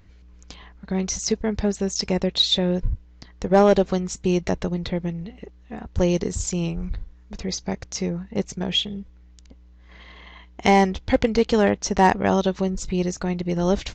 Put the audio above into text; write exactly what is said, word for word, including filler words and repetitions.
We're going to superimpose those together to show the relative wind speed that the wind turbine blade is seeing with respect to its motion. And perpendicular to that relative wind speed is going to be the lift